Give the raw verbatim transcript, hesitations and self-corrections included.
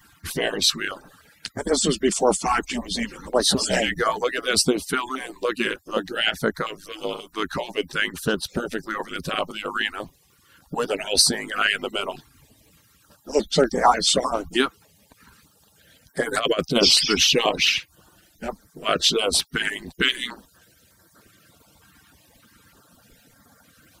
Ferris wheel. And this was before five G was even like so there you go. Look at this. They fill in. Look at a graphic of uh, the COVID thing fits perfectly over the top of the arena with an all-seeing eye in the middle. It looks like the eye saw it. Yep. And how about this? The shush. Yep. Watch this. Bang, bang.